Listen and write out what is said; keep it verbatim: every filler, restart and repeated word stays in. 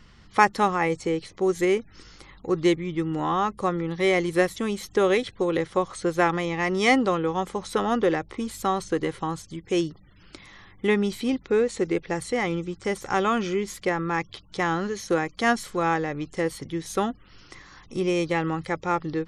Fatah a été exposé au début du mois comme une réalisation historique pour les forces armées iraniennes dans le renforcement de la puissance de défense du pays. Le missile peut se déplacer à une vitesse allant jusqu'à Mach quinze, soit quinze fois la vitesse du son. Il est également capable de